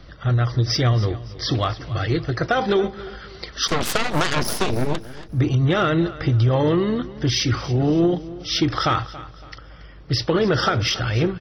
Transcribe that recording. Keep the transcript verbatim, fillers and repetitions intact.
אנחנו ציירנו צורת בית וכתבנו שלושה מעשים בעניין פדיון ושחרור שפחה. מספרים אחד ושתיים